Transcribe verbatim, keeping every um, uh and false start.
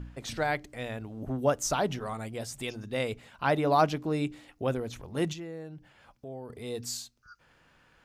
extract and what side you're on, I guess, at the end of the day. Ideologically, whether it's religion or it's